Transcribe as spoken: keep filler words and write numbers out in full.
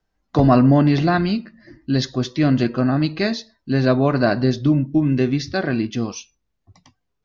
Com al món islàmic, les qüestions econòmiques les aborda des d'un punt de vista religiós.